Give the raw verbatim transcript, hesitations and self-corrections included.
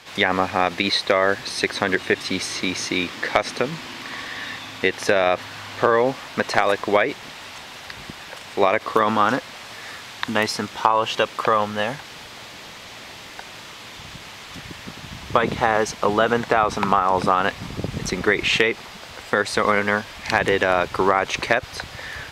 Yamaha V-Star six hundred fifty c c Custom. It's a uh, pearl metallic white. A lot of chrome on it. Nice and polished up chrome there. Bike has eleven thousand miles on it. It's in great shape. First owner had it uh, garage kept.